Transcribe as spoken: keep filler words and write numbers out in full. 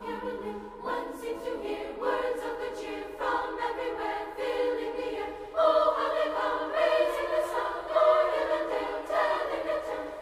One seems to hear words of good cheer from everywhere, filling the air. Oh, how they come, raising the sound, o'er hill and dale, telling the tale